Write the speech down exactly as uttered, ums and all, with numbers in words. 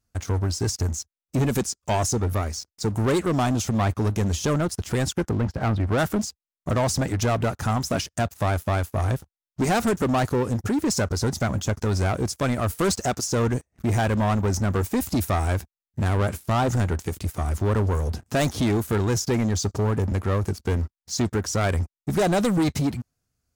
natural resistance, even if it's awesome advice. So great reminders from Michael. Again, the show notes, the transcript, the links to items we've referenced are at awesomeatyourjob.com slash ep five five five. We have heard from Michael in previous episodes. You might want to check those out. It's funny, our first episode we had him on was number fifty-five. Now we're at five hundred fifty-five. What a world. Thank you for listening and your support and the growth. It's been super exciting. We've got another repeat